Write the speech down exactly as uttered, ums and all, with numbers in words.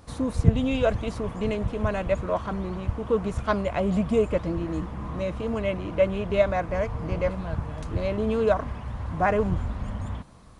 suuf si li ñu yor ci suuf dinañ ci mën a def loo xam ne lii ku ko gis xam ne ay liggéeykat a ngi nii mais fii mu ne nii dañuy démerder rek di def mais li ñu yor bariwul